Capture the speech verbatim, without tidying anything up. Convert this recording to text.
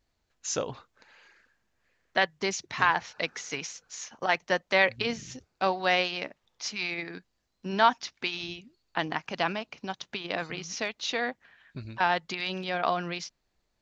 So that this path exists, like that there is a way to not be an academic, not be a researcher, mm-hmm. uh, doing your own research